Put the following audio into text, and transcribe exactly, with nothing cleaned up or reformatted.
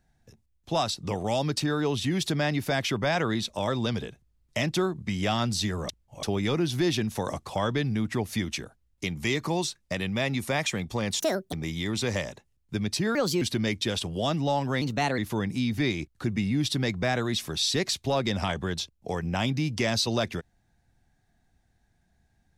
Plus, the raw materials used to manufacture batteries are limited. Enter Beyond Zero, Toyota's vision for a carbon-neutral future. In vehicles and in manufacturing plants too in the years ahead. The materials used to make just one long-range battery for an E V could be used to make batteries for six plug-in hybrids or ninety gas-electric.